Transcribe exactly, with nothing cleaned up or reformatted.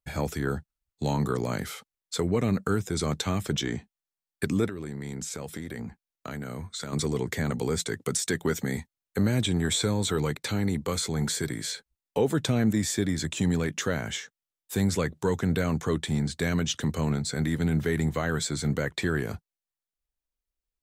a healthier, longer life. So what on earth is autophagy? It literally means self-eating. I know, sounds a little cannibalistic, but stick with me. Imagine your cells are like tiny, bustling cities. Over time, these cities accumulate trash. Things like broken down proteins, damaged components, and even invading viruses and bacteria.